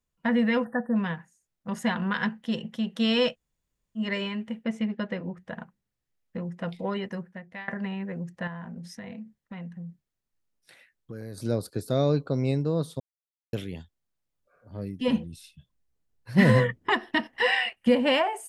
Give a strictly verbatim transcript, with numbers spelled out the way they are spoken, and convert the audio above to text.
¿A ti te gusta qué más? O sea, ma- ¿qué, qué, qué ingrediente específico te gusta? ¿Te gusta pollo? ¿Te gusta carne? ¿Te gusta, no sé? Cuéntame. Pues los que estaba hoy comiendo son birria. Ay, ¿Qué? delicia. ¿Qué es